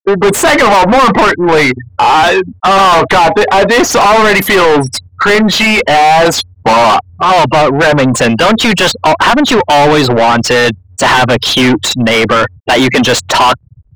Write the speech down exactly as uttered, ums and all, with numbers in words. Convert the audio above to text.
but second of all, more importantly, I oh god, th uh, this already feels cringy as fuck. Oh, but Remington, don't you just haven't you always wanted to have a cute neighbor that you can just talk